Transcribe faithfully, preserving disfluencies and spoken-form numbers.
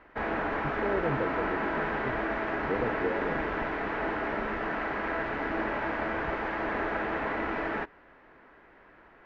써야 된다 이거. 내가 좋아하는.